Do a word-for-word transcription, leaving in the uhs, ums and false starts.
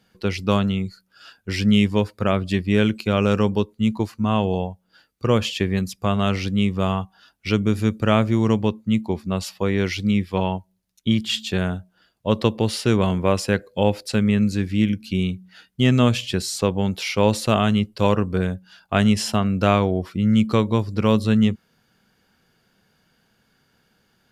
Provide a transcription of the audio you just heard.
też do nich: żniwo wprawdzie wielkie, ale robotników mało. Proście więc Pana żniwa, żeby wyprawił robotników na swoje żniwo. Idźcie, oto posyłam was jak owce między wilki. Nie noście z sobą trzosa, ani torby, ani sandałów i nikogo w drodze nie